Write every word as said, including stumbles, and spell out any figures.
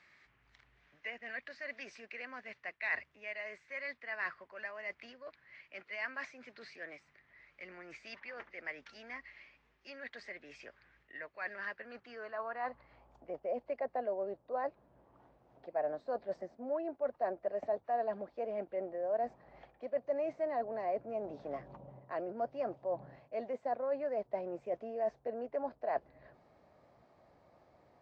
Desde nuestro servicio queremos destacar y agradecer el trabajo colaborativo entre ambas instituciones, el municipio de Mariquina y nuestro servicio, lo cual nos ha permitido elaborar desde este catálogo virtual, que para nosotros es muy importante resaltar a las mujeres emprendedoras que pertenecen a alguna etnia indígena. Al mismo tiempo, el desarrollo de estas iniciativas permite mostrar